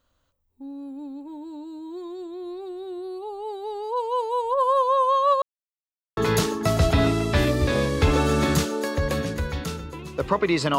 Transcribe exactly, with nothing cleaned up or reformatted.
The properties and